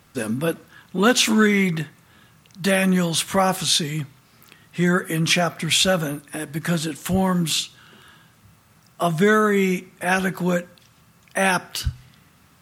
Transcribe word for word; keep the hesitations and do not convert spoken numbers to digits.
them. But let's read Daniel's prophecy here in chapter seven, because it forms a very adequate, apt